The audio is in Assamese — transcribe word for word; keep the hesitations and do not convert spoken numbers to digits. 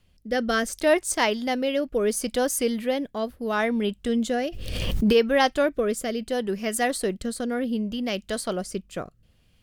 দ্য বাষ্টাৰ্ড চাইল্ড নামেৰেও পৰিচিত চিলড্ৰেন অৱ ৱাৰ মৃত্যুঞ্জয় দেৱৰাটৰ পৰিচালিত দুহেজাৰ চৈধ্য চনৰ হিন্দী নাট্য চলচ্চিত্ৰ।